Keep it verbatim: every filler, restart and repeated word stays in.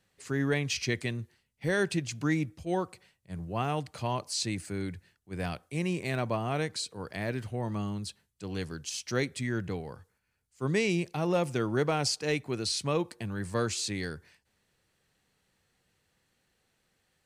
free-range chicken, heritage breed pork, and wild-caught seafood without any antibiotics or added hormones, delivered straight to your door. For me, I love their ribeye steak with a smoke and reverse sear.